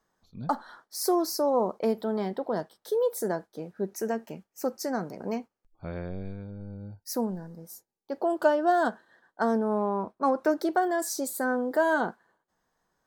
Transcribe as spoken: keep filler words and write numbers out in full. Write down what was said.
ですね。あ、そうそう。えっとね、どこだっけ？君津だっけ？富津だっけ？そっちなんだよね。へえ。そうなんです。で、今回は、あの、まあ、おとぎ話さんが、